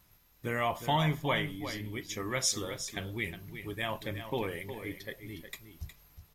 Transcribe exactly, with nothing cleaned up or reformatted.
There are five ways in which a wrestler can win without employing a technique.